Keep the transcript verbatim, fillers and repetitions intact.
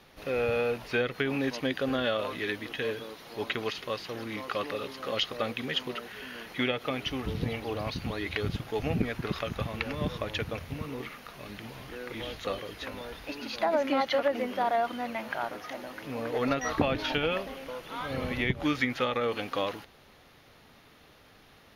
Ձեռքբերումներից մեկը նա է երևի թե ոգևոր սպասավորի կատարած աշխատանքի մեջ, որ յուրաքանչյուր զինվոր անցնում է եկեղեցու կողմով, մի հատ գլխարկը հանում է, խաչակնքում է, նոր քանդում է իր ծառայությանը։ Իսկ ճիշտ է, որ մատուռը զինծառայողներն են կառուցել օգնում։ Օրինակ խաչը երկու զինծառայող են կառուցել։